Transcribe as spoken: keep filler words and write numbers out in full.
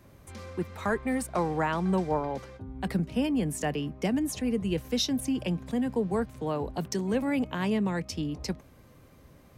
with partners around the world. A companion study demonstrated the efficiency and clinical workflow of delivering I M R T to